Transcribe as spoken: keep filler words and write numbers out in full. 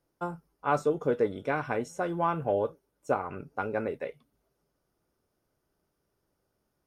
阿嫂佢哋而家喺西灣河站等緊你哋